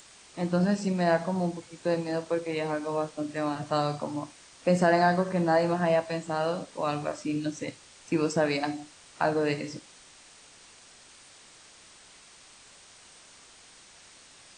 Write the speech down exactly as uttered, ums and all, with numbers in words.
Entonces sí me da como un poquito de miedo porque ya es algo bastante avanzado, como pensar en algo que nadie más haya pensado o algo así, no sé si vos sabías algo de eso.